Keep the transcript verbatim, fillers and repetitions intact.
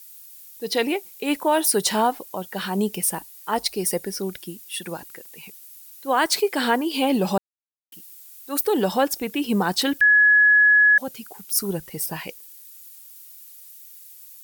तो चलिए एक और सुझाव और कहानी के साथ आज के इस एपिसोड की शुरुआत करते हैं। तो आज की कहानी है लाहौल की। दोस्तों, लाहौल स्पीति हिमाचल बहुत ही खूबसूरत हिस्सा है।